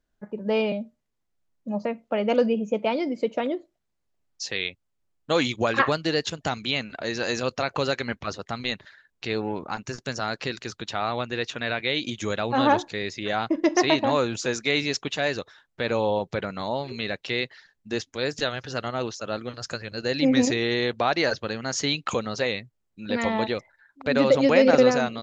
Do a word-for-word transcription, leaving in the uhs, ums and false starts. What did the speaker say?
a partir de, no sé, por ahí de los diecisiete años, dieciocho años. Sí. No, igual Ah, One Direction también, es, es otra cosa que me pasó también, que uh, antes pensaba que el que escuchaba One Direction era gay y yo era uno de los ajá. que decía, sí, no, usted es gay y escucha eso, pero, pero no, mira que después ya me empezaron a gustar algunas canciones de él y me Ujú. sé varias, por ahí unas cinco, no sé, le pongo Ah, yo, yo, pero te- son yo, te- yo buenas, o era, sea, no,